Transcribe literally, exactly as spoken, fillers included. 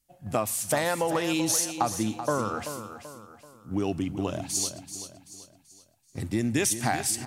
the families of the earth will be blessed. And in this passage,